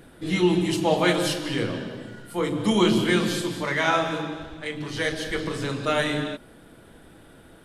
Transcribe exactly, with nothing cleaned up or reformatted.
Aquilo que os poveiros escolheram foi duas vezes sufragado em projetos que apresentei